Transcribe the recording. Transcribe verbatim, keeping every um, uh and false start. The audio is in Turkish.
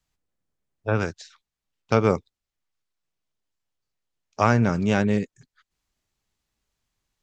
Evet, tabii. Aynen yani